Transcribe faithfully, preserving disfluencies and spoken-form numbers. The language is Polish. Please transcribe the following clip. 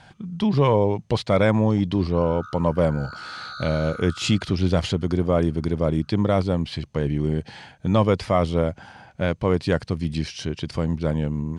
dużo po staremu i dużo po nowemu. Ci, którzy zawsze wygrywali, wygrywali tym razem, się pojawiły nowe twarze. Powiedz, jak to widzisz, czy, czy twoim zdaniem